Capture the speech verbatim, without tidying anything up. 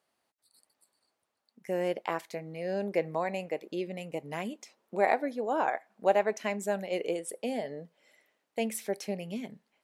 Good afternoon, good morning, good evening, good night, wherever you are, whatever time zone it is in. Thanks for tuning in.